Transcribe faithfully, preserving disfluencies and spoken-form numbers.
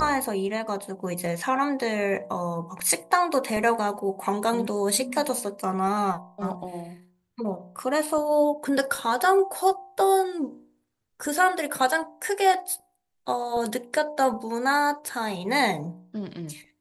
회사에서 일해가지고 이제 사람들, 어, 막 식당도 데려가고 관광도 음, 시켜줬었잖아. 어, 어. 뭐, 그래서, 근데 가장 컸던, 그 사람들이 가장 크게, 어, 느꼈던 문화 차이는, 응, 응.